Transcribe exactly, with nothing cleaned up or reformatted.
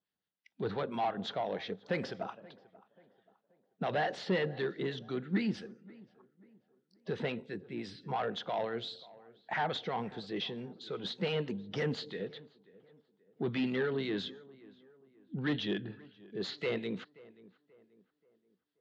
with what modern scholarship thinks about it. Now, that said, there is good reason to think that these modern scholars have a strong position, so to stand against it would be nearly as rigid as standing for